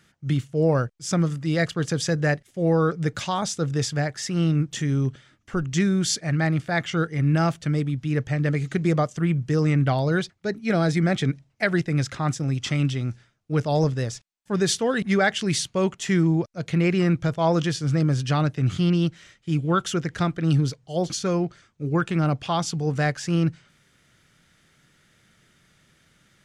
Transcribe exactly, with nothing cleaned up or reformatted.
before. Some of the experts have said that for the cost of this vaccine to produce and manufacture enough to maybe beat a pandemic, it could be about three billion dollars. But, you know, as you mentioned, everything is constantly changing with all of this. For this story, you actually spoke to a Canadian pathologist. His name is Jonathan Heaney. He works with a company who's also working on a possible vaccine.